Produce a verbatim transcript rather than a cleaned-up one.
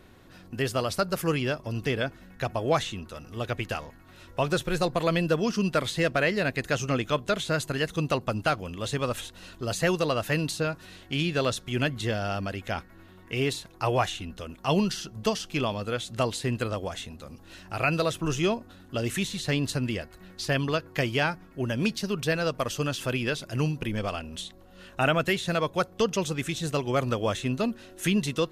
Des de l'estat de Florida, on era, cap a Washington, la capital. Poc després del Parlament de Bush, un tercer aparell, en aquest cas un helicòpter, s'ha estrellat contra el Pentàgon, la, seva def- la seu de la defensa i de l'espionatge americà. És a Washington, a uns dos quilòmetres del centre de Washington. Arran de l'explosió, l'edifici s'ha incendiat. Sembla que hi ha una mitja dotzena de persones ferides en un primer balanç. Ara mateix s'han evacuat tots els edificis del govern de Washington, fins i tot